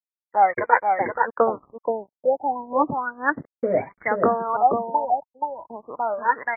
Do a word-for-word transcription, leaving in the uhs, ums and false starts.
Rồi các bạn, rồi các bạn cùng cùng tiếp theo tiếp theo nhé. Chào cô, cô mua mua một chữ từ á. Đây